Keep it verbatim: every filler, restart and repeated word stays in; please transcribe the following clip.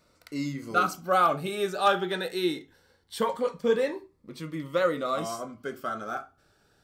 Evil. That's brown. He is either going to eat chocolate pudding, which would be very nice. Oh, I'm a big fan of that.